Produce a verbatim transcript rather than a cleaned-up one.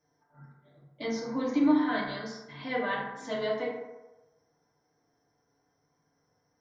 En sus últimos años, Hebbard se vio afectado por la enfermedad de Alzheimer.